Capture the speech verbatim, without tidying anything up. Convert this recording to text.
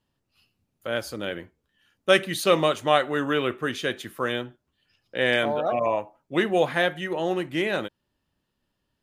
Fascinating. Thank you so much, Mike. We really appreciate you, friend. And right. uh, we will have you on again.